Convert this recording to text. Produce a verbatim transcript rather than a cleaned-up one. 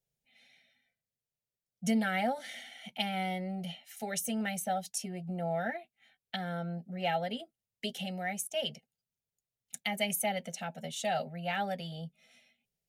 denial and forcing myself to ignore um, reality became where I stayed. As I said at the top of the show, reality